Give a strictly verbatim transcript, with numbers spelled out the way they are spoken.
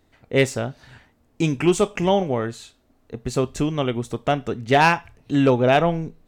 esa. Incluso Clone Wars, Episode dos, no le gustó tanto. Ya lograron